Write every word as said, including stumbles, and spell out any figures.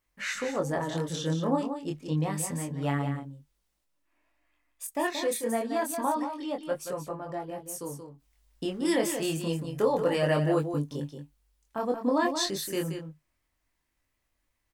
Шо зажил с женой и тремя сыновьями. Старшие сыновья с малых лет во всем помогали отцу, и выросли из них добрые работники. А вот младший сын